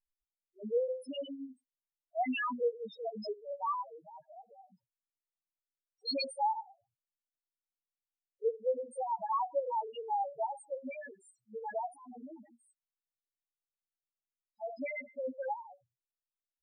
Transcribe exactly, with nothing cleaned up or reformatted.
And we were kings, and now making sure they get out of that way. And it's sad. It's really sad. I feel like, you know, that's the parents. You know, that's on the parents. Our parents think for us.